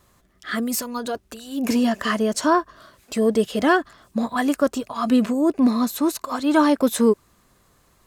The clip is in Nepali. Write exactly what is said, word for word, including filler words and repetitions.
हामीसँग जति गृहकार्य छ त्यो देखेर म अलिकति अभिभूत महसुस गरिरहेको छु।